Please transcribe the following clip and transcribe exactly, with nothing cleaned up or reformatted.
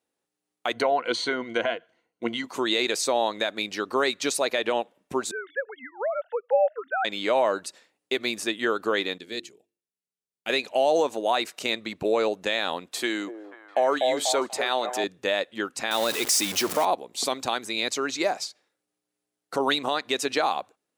I don't assume that when you create a song, that means you're great, just like I don't presume that when you run a football for ninety yards, it means that you're a great individual. I think all of life can be boiled down to, are you so talented that your talent exceeds your problems? Sometimes the answer is yes. Kareem Hunt gets a job.